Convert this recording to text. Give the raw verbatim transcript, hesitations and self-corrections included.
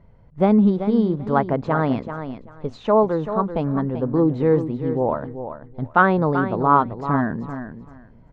Then he heaved like a giant, his shoulders humping under the blue jersey he wore, and finally the log turned.